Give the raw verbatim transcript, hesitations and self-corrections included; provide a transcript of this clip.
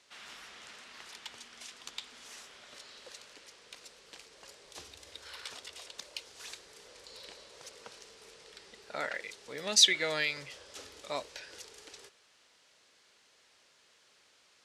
Alright, we must be going up.